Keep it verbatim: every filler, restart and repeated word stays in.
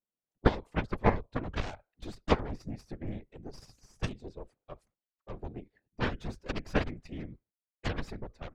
Well, first of all, Tuca just always needs to be in the stages of, of, of the league. They're just an exciting team every single time.